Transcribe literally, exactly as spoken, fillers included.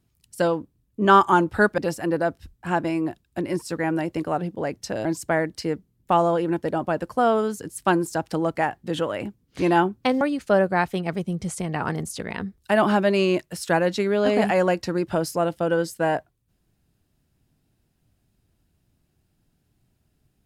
So not on purpose, just ended up having an Instagram that I think a lot of people like to are inspired to follow, even if they don't buy the clothes. It's fun stuff to look at visually, you know? And are you photographing everything to stand out on Instagram? I don't have any strategy really. Okay. I like to repost a lot of photos that